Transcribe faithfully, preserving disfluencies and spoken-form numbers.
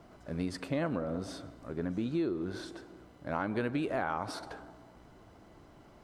And these cameras are going to be used, and I'm going to be asked